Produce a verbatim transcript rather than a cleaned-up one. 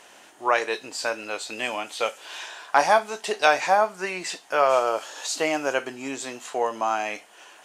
write it and send us a new one. So I have the t I have the uh, stand that I've been using for my